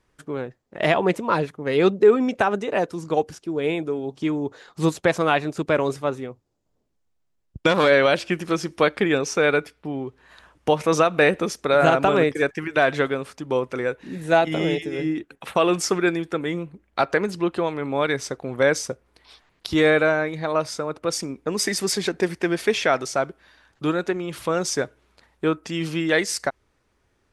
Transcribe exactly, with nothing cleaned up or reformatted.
Véi. É realmente mágico, velho. Eu, eu imitava direto os golpes que o Endo, o que o- os outros personagens do Super onze faziam. Não, é, eu acho que, tipo assim, pra criança era, tipo, portas abertas pra, mano, Exatamente. criatividade jogando futebol, tá ligado? Exatamente, velho. E falando sobre anime também, até me desbloqueou uma memória essa conversa, que era em relação a, tipo assim, eu não sei se você já teve T V fechada, sabe? Durante a minha infância, eu tive a Sky.